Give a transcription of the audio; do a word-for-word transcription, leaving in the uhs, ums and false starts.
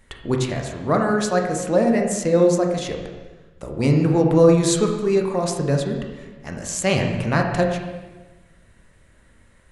which has runners like a sled and sails like a ship. The wind will blow you swiftly across the desert, and the sand cannot touch you.